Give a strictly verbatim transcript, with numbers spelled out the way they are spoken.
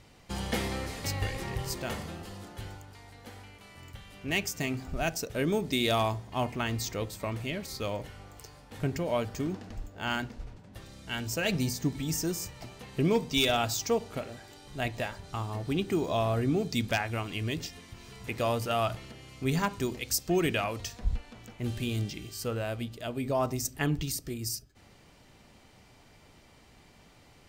It's great, it's done. Next thing, let's remove the uh, outline strokes from here. So Control Alt two and and select these two pieces. Remove the uh, stroke color like that. Uh, we need to uh, remove the background image because uh, we have to export it out in P N G so that we uh, we got this empty space.